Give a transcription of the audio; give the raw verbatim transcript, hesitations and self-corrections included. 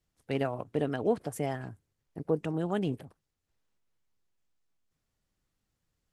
pero, pero me gusta, o sea, me encuentro muy bonito.